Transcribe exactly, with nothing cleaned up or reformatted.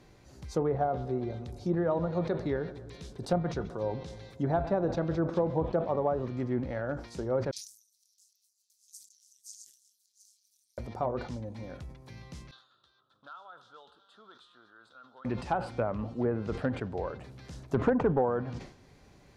So we have the um, heater element hooked up here, the temperature probe. You have to have the temperature probe hooked up, otherwise it'll give you an error. So you always have the power coming in here. Now I've built two extruders and I'm going to test them with the printer board. The printer board